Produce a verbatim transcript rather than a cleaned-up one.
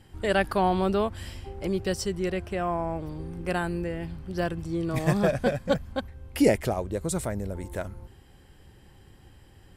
Era comodo e mi piace dire che ho un grande giardino. Chi è Claudia? Cosa fai nella vita?